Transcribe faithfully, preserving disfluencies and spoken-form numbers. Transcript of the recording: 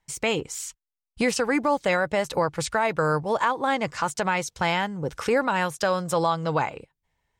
Space. Your Cerebral therapist or prescriber will outline a customized plan with clear milestones along the way.